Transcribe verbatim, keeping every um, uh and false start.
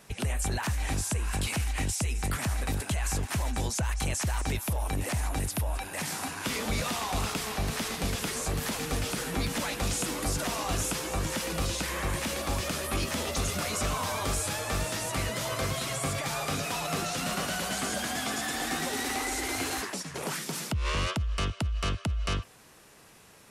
Lancelot, save the king, save the crown. But if the castle crumbles, I can't stop it falling down. It's falling down. Here we are, we bright, we superstars. People just raise your arms and all the kiss the sky. We are the universe.